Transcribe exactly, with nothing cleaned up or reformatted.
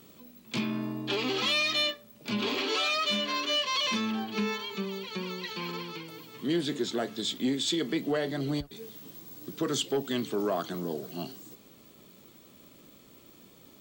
Music is like this. You see a big wagon wheel? You put a spoke in for rock and roll, huh?